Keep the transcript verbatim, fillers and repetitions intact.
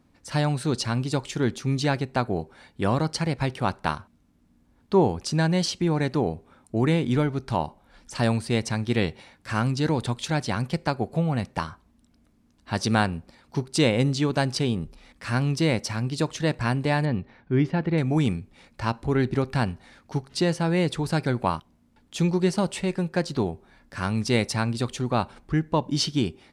사형수 장기 적출을 중지하겠다고 여러 차례 밝혀왔다. 또 지난해 십이월에도 올해 일월부터 사형수의 장기를 강제로 적출하지 않겠다고 공언했다. 하지만 국제 엔지오 단체인 강제 장기 적출에 반대하는 의사들의 모임 다포를 비롯한 국제사회의 조사 결과 중국에서 최근까지도 강제 장기 적출과 불법 이식이